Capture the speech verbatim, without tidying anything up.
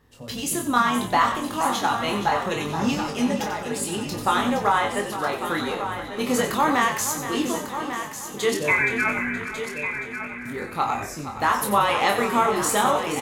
Peace of mind back in car shopping by putting you in the driver's seat to find a ride that's right for you. Because at CarMax, we will CarMax just your car. That's why every car we sell is